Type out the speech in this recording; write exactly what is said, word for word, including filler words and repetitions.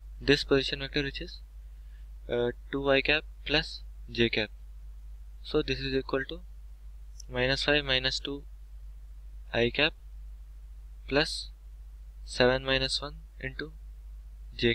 this position vector, which is uh, two y cap plus j cap. So this is equal to minus five minus two I cap plus seven minus one into